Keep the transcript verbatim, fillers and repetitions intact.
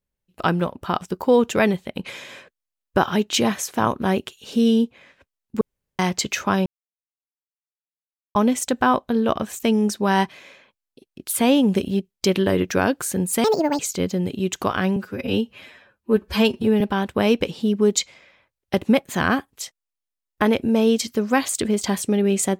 I'm not part of the court or anything. But I just felt like he was there to try and be honest about a lot of things, where saying that you did a load of drugs and saying that you were wasted and that you'd got angry would paint you in a bad way, but he would admit that. And it made the rest of his testimony where he said